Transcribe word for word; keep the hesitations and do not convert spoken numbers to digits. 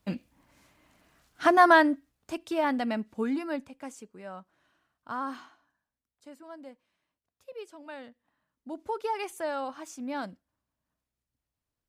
하나만 택해야 한다면 볼륨을 택하시고요. 아, 죄송한데 티비 정말 못 포기하겠어요 하시면